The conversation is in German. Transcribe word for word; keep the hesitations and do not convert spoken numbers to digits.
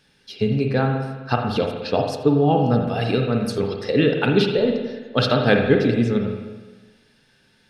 Hingegangen, habe mich auf Jobs beworben, dann war ich irgendwann in so 'nem Hotel angestellt und stand halt wirklich wie so 'n